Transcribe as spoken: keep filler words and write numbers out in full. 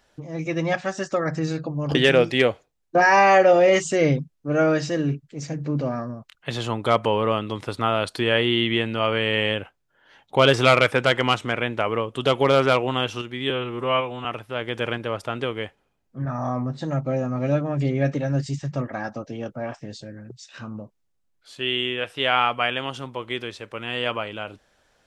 El que tenía frases todo graciosas como Joyero, Ricky. tío. Claro, ese. Bro, es el, es el puto amo. Ese es un capo, bro. Entonces, nada, estoy ahí viendo a ver cuál es la receta que más me renta, bro. ¿Tú te acuerdas de alguno de sus vídeos, bro? ¿Alguna receta que te rente bastante o qué? No, mucho no me acuerdo. Me acuerdo como que iba tirando chistes todo el rato, tío. Todo gracioso, era ese Jambo. Sí, decía, bailemos un poquito y se ponía ahí a bailar.